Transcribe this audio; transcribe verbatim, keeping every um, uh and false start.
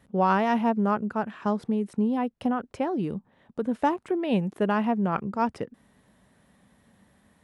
Why I have not got housemaid's knee I cannot tell you, but the fact remains that I have not got it.